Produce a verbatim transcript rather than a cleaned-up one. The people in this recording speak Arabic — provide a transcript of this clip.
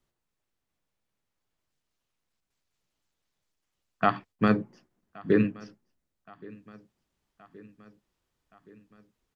أحمد. بنت.